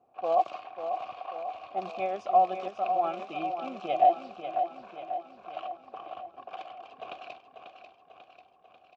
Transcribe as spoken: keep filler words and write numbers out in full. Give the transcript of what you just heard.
And here's all the different ones that you can get.